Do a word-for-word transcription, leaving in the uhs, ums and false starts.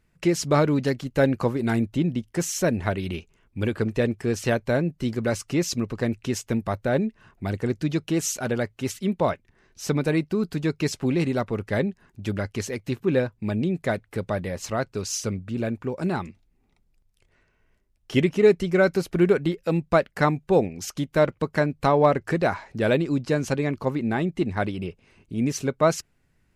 Kes baharu jangkitan covid sembilan belas dikesan hari ini. Menurut Kementerian Kesihatan, tiga belas kes merupakan kes tempatan, manakala tujuh kes adalah kes import. Sementara itu, tujuh kes pulih dilaporkan, jumlah kes aktif pula meningkat kepada seratus sembilan puluh enam. Kira-kira tiga ratus penduduk di empat kampung sekitar Pekan Tawar Kedah jalani ujian saringan covid sembilan belas hari ini. Ini selepas